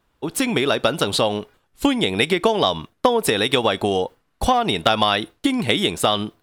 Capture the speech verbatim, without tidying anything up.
好精美禮品贈送，歡迎你嘅光臨，多謝你嘅惠顧，跨年大賣，驚喜迎新。